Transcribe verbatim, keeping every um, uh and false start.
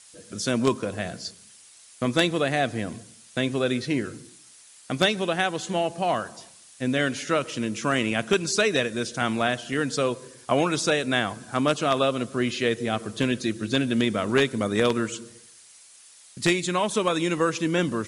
But Sam Wilcutt has. So I'm thankful to have him. Thankful that he's here. I'm thankful to have a small part in their instruction and training. I couldn't say that at this time last year, and so I wanted to say it now. How much I love and appreciate the opportunity presented to me by Rick and by the elders to teach, and also by the university members